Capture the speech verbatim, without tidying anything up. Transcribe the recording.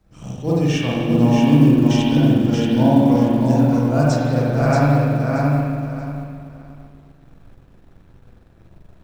خودشان نام نوشتن ما را دعوت کردن